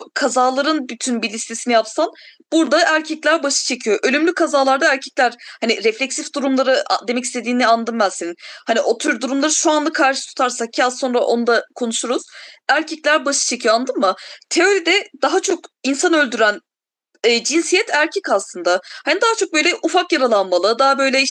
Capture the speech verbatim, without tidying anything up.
kazaların bütün bir listesini yapsan burada erkekler başı çekiyor. Ölümlü kazalarda erkekler hani refleksif durumları demek istediğini anladım ben senin. Hani o tür durumları şu anda karşı tutarsak ki az sonra onu da konuşuruz. Erkekler başı çekiyor, anladın mı? Teoride daha çok insan öldüren E, cinsiyet erkek aslında. Hani daha çok böyle ufak yaralanmalı, daha böyle